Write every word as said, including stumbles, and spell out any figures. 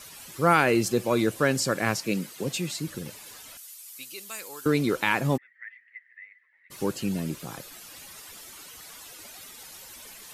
surprised if all your friends start asking, what's your secret? Begin by ordering your at-home impression kit today for fourteen ninety-five.